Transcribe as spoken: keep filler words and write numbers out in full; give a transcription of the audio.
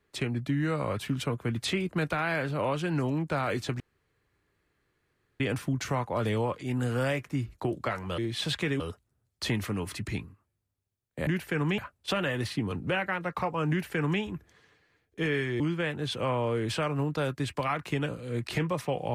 temmelig dyre og tvivlsom kvalitet, men der er altså også nogen, der etablerer en food truck og laver en rigtig god gang mad. Så skal det ud til en fornuftig penge. Ja. Nyt fænomen. Sådan er det, Simon. Hver gang der kommer et nyt fænomen, øh, udvandes, og øh, så er der nogen, der desperat kender, øh, kæmper for